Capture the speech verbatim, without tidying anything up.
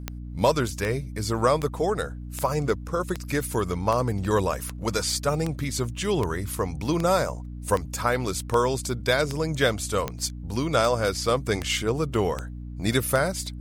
Mother's Day is around the corner. Find the perfect gift for the mom in your life with a stunning piece of jewelry from Blue Nile. From timeless pearls to dazzling gemstones, Blue Nile has something she'll adore. Need it fast?